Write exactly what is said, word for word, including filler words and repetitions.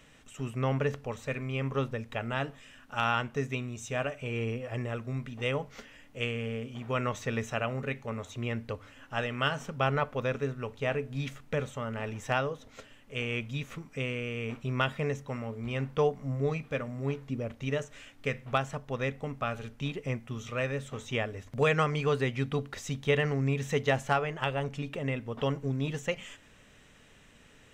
sus nombres por ser miembros del canal uh, antes de iniciar eh, en algún video. Eh, y bueno, se les hará un reconocimiento. Además van a poder desbloquear GIF personalizados, eh, GIF, eh, imágenes con movimiento muy pero muy divertidas que vas a poder compartir en tus redes sociales. Bueno, amigos de YouTube, si quieren unirse, ya saben, hagan clic en el botón unirse.